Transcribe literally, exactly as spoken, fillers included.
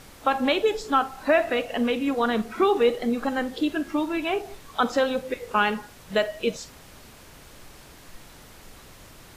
But maybe it's not perfect, and maybe you want to improve it, and you can then keep improving it until you find that it's